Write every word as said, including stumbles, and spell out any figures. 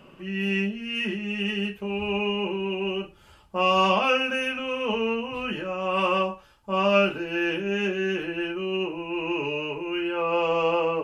이톤 할렐루야 할렐루야